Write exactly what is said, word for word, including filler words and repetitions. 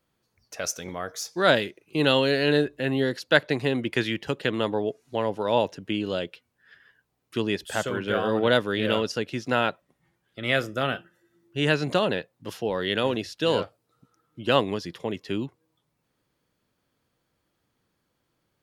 testing marks. Right. You know, and and you're expecting him because you took him number one overall to be like Julius Peppers so or, or whatever. You yeah. know, it's like he's not. And he hasn't done it. He hasn't done it before, you know, and he's still yeah. young. Was he twenty-two?